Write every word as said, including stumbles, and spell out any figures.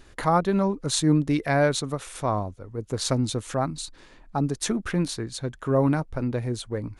Cardinal assumed the airs of a father with the sons of France, and the two princes had grown up under his wing.